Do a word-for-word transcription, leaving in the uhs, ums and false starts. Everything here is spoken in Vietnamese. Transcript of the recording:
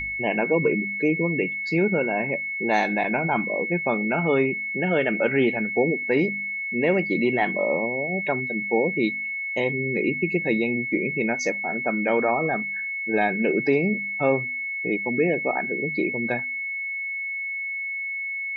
là nó có bị một cái vấn đề chút xíu thôi, là là là nó nằm ở cái phần nó hơi nó hơi nằm ở rìa thành phố một tí. Nếu mà chị đi làm ở trong thành phố thì em nghĩ cái cái thời gian di chuyển thì nó sẽ khoảng tầm đâu đó là là nửa tiếng hơn, thì không biết là có ảnh hưởng đến chị không ta.